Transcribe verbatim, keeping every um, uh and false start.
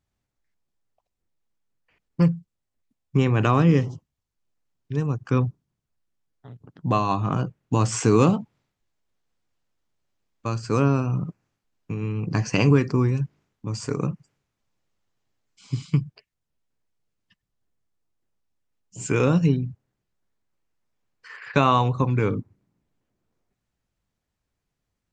Nghe mà đói ghê. Nếu mà cơm bò hả? Bò sữa. Bò sữa là ừm, đặc sản quê tôi á. Bò sữa. Sữa thì không, không được.